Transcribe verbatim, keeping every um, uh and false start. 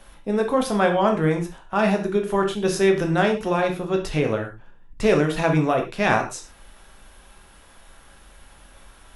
In the course of my wanderings, I had the good fortune to save the ninth life of a tailor. Tailors, having like cats,